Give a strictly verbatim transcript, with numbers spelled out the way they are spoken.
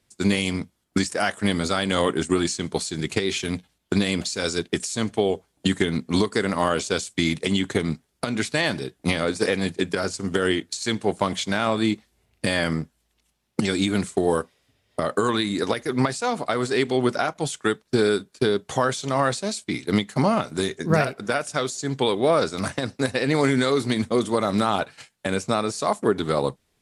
The name, at least the acronym as I know it, is really simple syndication. The name says it. It's simple. You can look at an R S S feed and you can understand it. You know, and it, it does some very simple functionality. And you know, even for uh, early, like myself, I was able with AppleScript to to parse an R S S feed. I mean, come on, they, right. that, that's how simple it was. And I, anyone who knows me knows what I'm not, and it's not a software developer.